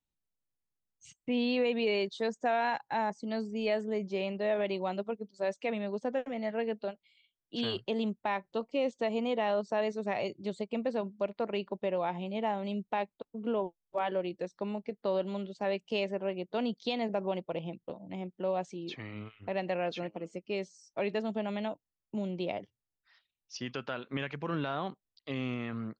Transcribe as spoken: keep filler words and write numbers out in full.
Sí, baby, de hecho estaba hace unos días leyendo y averiguando porque tú sabes que a mí me gusta también el reggaetón Sí, y el impacto que está generado, ¿sabes? O sea, eh, yo sé que empezó en Puerto Rico, pero ha generado un impacto global. Ahorita es como que todo el mundo sabe qué es el reggaetón y quién es Bad Bunny, por ejemplo. Un ejemplo así sí, a grandes rasgos, me parece que es, ahorita es un fenómeno mundial. sí, total. Mira que por un lado,